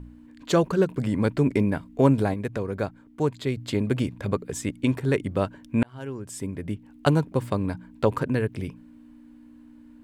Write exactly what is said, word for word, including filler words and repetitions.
ꯆꯥꯎꯈꯠꯂꯛꯄꯒꯤ ꯃꯇꯨꯡ ꯏꯟꯅ ꯑꯣꯟꯂꯥꯏꯟꯗ ꯇꯧꯔꯒ ꯄꯣꯠ ꯆꯩ ꯆꯦꯟꯕꯒꯤ ꯊꯕꯛ ꯑꯁꯤ ꯏꯟꯈꯠꯂꯛꯏꯕ ꯅꯍꯥꯔꯣꯜꯁꯤꯡꯗꯗꯤ ꯑꯉꯛꯄ ꯐꯪꯅ ꯇꯧꯈꯠꯅꯔꯛꯂꯤ꯫